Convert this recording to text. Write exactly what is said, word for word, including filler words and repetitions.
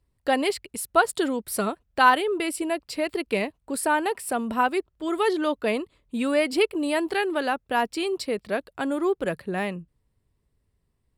कनिष्क स्पष्ट रूपसँ तारिम बेसिनक क्षेत्रकेँ कुषाणक सम्भावित पूर्वजलोकनि युएझीक नियन्त्रण वला प्राचीन क्षेत्रक अनुरूप रखलनि।